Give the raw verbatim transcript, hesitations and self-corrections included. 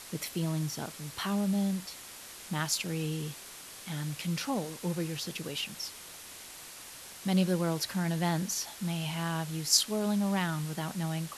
with feelings of empowerment, mastery, and control over your situations. Many of the world's current events may have you swirling around without knowing